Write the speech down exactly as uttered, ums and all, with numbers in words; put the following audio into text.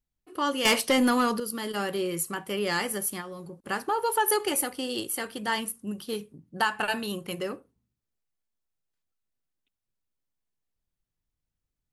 Poliéster não é um dos melhores materiais, assim, a longo prazo, mas eu vou fazer o quê? Se é o que, se é o que dá, em- que dá pra mim, entendeu?